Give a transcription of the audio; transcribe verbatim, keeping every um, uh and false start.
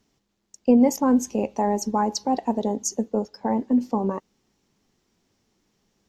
In this landscape there is widespread evidence of both current and former.